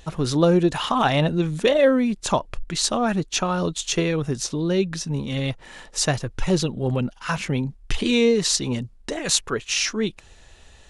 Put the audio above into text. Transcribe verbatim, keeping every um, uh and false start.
It was loaded high, and at the very top, beside a child's chair with its legs in the air, sat a peasant woman uttering piercing and desperate shriek.